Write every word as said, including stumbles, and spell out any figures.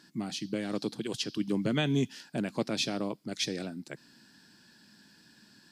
másik bejáratot, hogy ott se tudjon bemenni, ennek hatására meg se jelentek.